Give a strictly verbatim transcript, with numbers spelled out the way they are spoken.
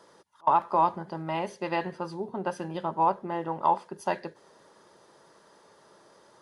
Frau Abgeordnete Maes, wir werden versuchen, das in Ihrer Wortmeldung aufgezeigte